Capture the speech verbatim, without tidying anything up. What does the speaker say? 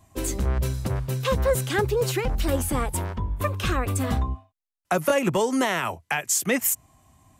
Peppa's Camping Trip playset from Character. Available now at Smith's.